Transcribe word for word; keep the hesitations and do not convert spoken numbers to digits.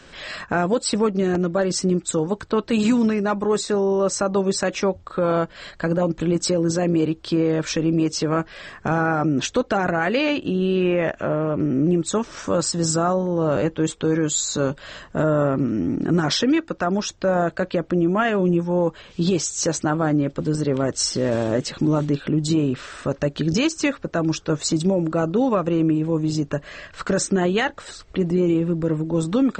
Вот сегодня на Бориса Немцова кто-то юный набросил садовый сачок, когда он прилетел из Америки в Шереметьево. Что-то орали, и Немцов связал эту историю с нашими, потому что, как я понимаю, у него есть основания подозревать этих молодых людей в таких действиях, потому что в седьмом году, во время его визита в Красноярск, в преддверии выборов в Госдуме,